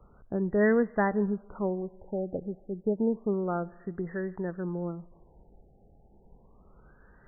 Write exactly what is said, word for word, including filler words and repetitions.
And there was that in his tone which told that his forgiveness and love should be hers nevermore.